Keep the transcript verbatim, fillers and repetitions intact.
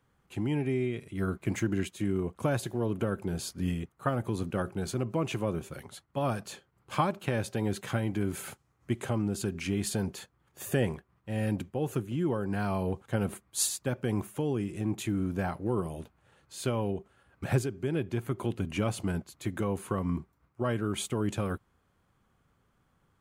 Community, you're contributors to Classic World of Darkness, the Chronicles of Darkness, and a bunch of other things. But podcasting has kind of become this adjacent thing. And both of you are now kind of stepping fully into that world. So has it been a difficult adjustment to go from writer, storyteller?